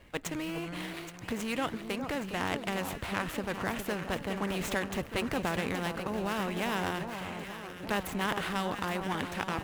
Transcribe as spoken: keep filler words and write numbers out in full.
it to me, because you don't think of that as passive aggressive, but then when you start to think about it, you're like, oh wow, yeah, that's not how I want to